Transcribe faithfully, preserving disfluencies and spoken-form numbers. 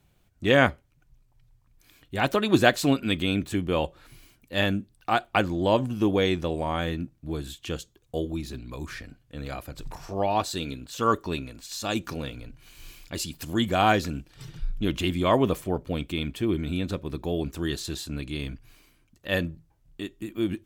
Yeah. Yeah, I thought he was excellent in the game too, Bill. And I, I loved the way the line was just always in motion in the offensive, crossing and circling and cycling. And I see three guys, and you know J V R with a four-point game too. I mean, he ends up with a goal and three assists in the game. And it, it,